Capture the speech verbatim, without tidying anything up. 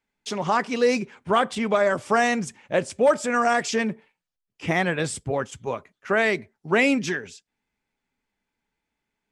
National Hockey League, brought to you by our friends at Sports Interaction, Canada Sportsbook. Craig, Rangers.